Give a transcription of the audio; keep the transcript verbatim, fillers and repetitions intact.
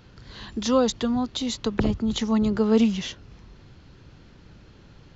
джой что молчишь что блядь ничего не говоришь